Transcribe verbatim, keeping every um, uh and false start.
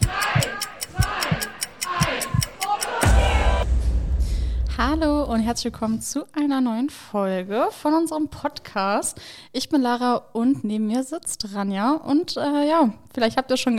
Hallo und herzlich willkommen zu einer neuen Folge von unserem Podcast. Ich bin Lara und neben mir sitzt Rania und äh, ja, vielleicht habt ihr schon